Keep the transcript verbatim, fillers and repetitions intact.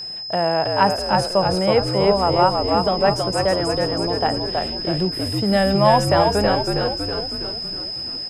Euh, à se transformer pour avoir plus d'impact social et environnemental. Et donc finalement, c'est un peu notre...